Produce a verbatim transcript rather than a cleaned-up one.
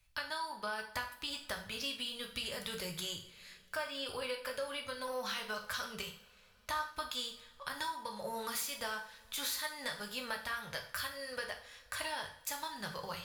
ꯑꯅꯧꯕ ꯇꯥꯛꯄꯤ ꯇꯝꯕꯤꯔꯤꯕꯤ ꯅꯨꯄꯤ ꯑꯗꯨꯗꯒꯤ ꯀꯔꯤ ꯑꯣꯏꯔꯛꯀꯗꯧꯔꯤꯕꯅꯣ ꯍꯥꯏꯕ ꯈꯪꯗꯦ꯫ ꯇꯥꯛꯄꯒꯤ ꯑꯅꯧꯕ ꯃꯑꯣꯡ ꯑꯁꯤꯗ ꯆꯨꯁꯟꯅꯕꯒꯤ ꯃꯇꯥꯡꯗ ꯈꯟꯕꯗ ꯈꯔ ꯆꯃꯝꯅꯕ ꯑꯣꯏ꯫